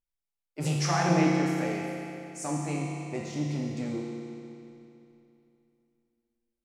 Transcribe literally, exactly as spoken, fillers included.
If you try to make your faith something that you can do